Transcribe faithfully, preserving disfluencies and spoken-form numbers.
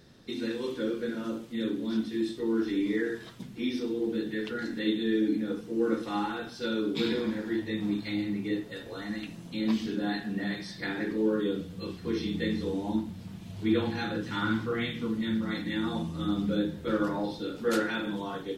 They look to open up, you know, one, two stores a year. He's a little bit different. They do, you know, four to five. So we're doing everything we can to get Atlantic into that next category of, of pushing things along. We don't have a time frame from him right now, um, but but are also we're having a lot of good